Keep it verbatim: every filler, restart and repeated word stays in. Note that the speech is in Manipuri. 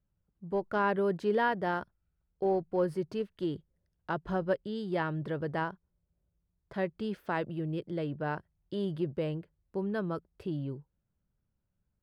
ꯕꯣꯀꯥꯔꯣ ꯖꯤꯂꯥꯗ ꯑꯣ ꯄꯣꯖꯤꯇꯤꯚꯒꯤ ꯑꯐꯕ ꯏ ꯌꯥꯝꯗ꯭ꯔꯕꯗ ꯊꯥꯔꯇꯤ ꯐꯥꯏꯚ ꯌꯨꯅꯤꯠ ꯂꯩꯕ ꯏꯒꯤ ꯕꯦꯡꯛ ꯄꯨꯝꯅꯃꯛ ꯊꯤꯌꯨ꯫